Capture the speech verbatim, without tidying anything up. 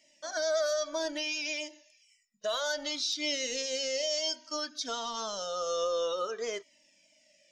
मुनी दानिश को छोड़